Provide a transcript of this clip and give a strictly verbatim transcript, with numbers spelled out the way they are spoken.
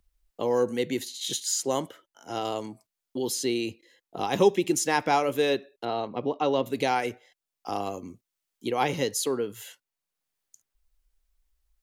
or maybe it's just a slump. Um, we'll see. Uh, I hope he can snap out of it. Um, I, I love the guy. Um, you know, I had sort of